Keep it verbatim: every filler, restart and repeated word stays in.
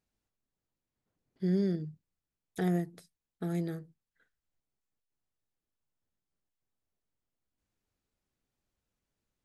Hmm, evet. Aynen.